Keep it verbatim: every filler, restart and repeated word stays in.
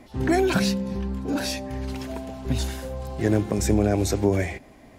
Relax. Relax. Yan ang pangsimula mo sa buhay.